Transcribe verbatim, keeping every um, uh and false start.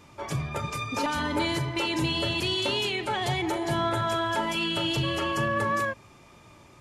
जान पे मेरी